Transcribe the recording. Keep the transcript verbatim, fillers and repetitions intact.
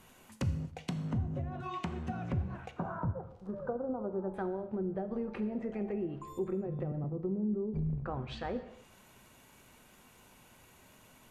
Descobre a nova geração Walkman W quinhentos e oitenta i, o primeiro telemóvel do mundo com shape